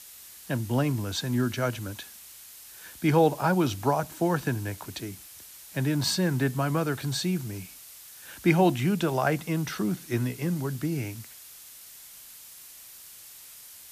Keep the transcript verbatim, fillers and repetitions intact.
and blameless in your judgment. Behold, I was brought forth in iniquity, and in sin did my mother conceive me. Behold, you delight in truth in the inward being.